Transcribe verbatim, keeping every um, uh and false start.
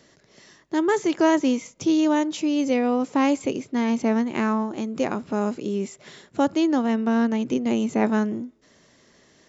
number sequence is T one three zero five six nine seven L and date of birth is fourteen November nineteen twenty seven